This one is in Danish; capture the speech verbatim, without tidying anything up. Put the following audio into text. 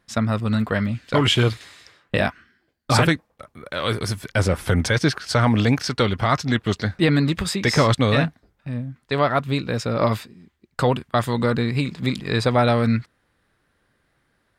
som havde vundet en Grammy. Så. Holy shit. Ja. Og så fik, altså fantastisk, så har man link til Dolly Parton lige pludselig. Jamen lige præcis. Det kan også noget, ja. Ikke? Øh, det var ret vildt, altså, og kort, bare for at gøre det helt vildt, så var der jo en